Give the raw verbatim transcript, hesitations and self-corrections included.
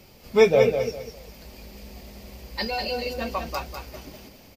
With us. Ano ang English ng pampa?